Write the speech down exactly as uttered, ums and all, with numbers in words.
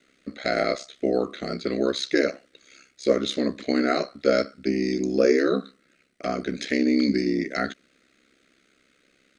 past for content aware scale. So I just want to point out that the layer uh, containing the actual